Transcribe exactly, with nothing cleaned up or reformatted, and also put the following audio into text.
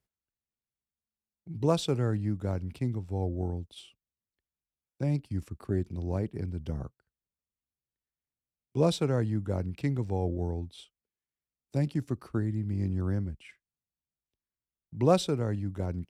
Blessed are you, God and King of all worlds. Thank you for creating the light and the dark. Blessed are you, God and King of all worlds. Thank you for creating me in your image. Blessed are you, God and